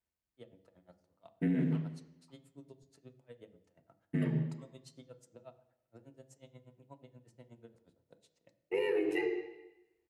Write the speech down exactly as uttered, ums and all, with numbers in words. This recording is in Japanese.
みたいなやつとか、うん、なんかチリフードするパエリアみたいな、うん、強めちいやつが全然せんえん、日本でせんえんぐらいとかだったりして。えー、めっちゃ